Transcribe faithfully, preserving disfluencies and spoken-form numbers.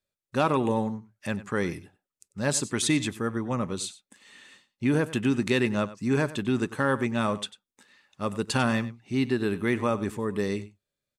got alone, and prayed. And that's the procedure for every one of us. You have to do the getting up. You have to do the carving out of the time. He did it a great while before day.